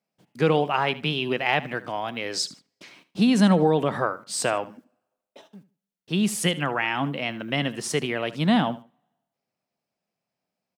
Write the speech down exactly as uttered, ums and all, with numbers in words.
good old I B with Abner gone is he's in a world of hurt. So he's sitting around, and the men of the city are like, you know,